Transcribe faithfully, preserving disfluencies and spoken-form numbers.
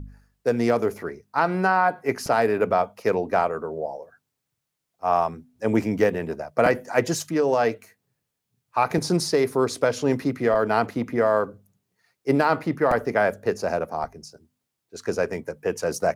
than the other three. I'm not excited about Kittle, Goddard, or Waller. Um, and we can get into that. But I, I just feel like Hawkinson's safer, especially in P P R, non-P P R. In non-P P R, I think I have Pitts ahead of Hawkinson, just because I think that Pitts has that